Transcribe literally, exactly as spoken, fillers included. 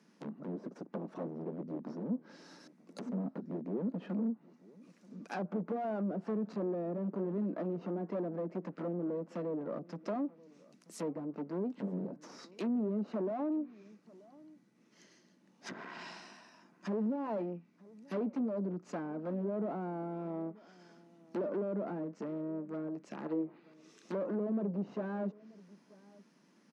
אני עושה קצת פרפרזה, זה לא בדיוק זה. אז מה, את יגיעה לשלום? אפרופו הסרט של רן קולרין, אני שמעתי עליו, ראיתי את הפרומו, לא יצא לי לראות אותו. זה גם וידוי. אם יהיה שלום, הלוואי, הייתי מאוד רוצה, אבל אני לא רואה, לא, לא רואה את זה, אבל לצערי, לא, לא מרגישה